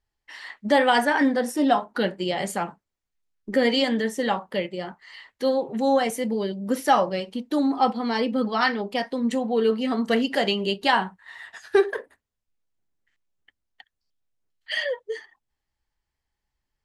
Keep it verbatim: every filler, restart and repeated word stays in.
दरवाजा अंदर से लॉक कर दिया ऐसा, घर ही अंदर से लॉक कर दिया। तो वो ऐसे बोल गुस्सा हो गए कि तुम अब हमारी भगवान हो क्या, तुम जो बोलोगी हम वही करेंगे क्या।